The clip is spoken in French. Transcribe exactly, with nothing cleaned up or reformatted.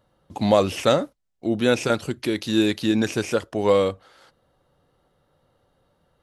malsain, ou bien c'est un truc euh, qui est, qui est nécessaire pour... euh,